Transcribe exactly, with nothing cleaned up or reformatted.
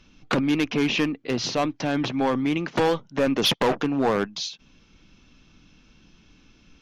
Communication is sometimes more meaningful than the spoken words.